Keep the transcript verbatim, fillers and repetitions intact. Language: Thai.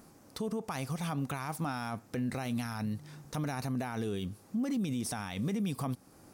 ทั่วๆไปเขาทำกราฟมาเป็นรายงานธรรมดาธรรมดาเลยไม่ได้มีดีไซน์ไม่ได้มีความ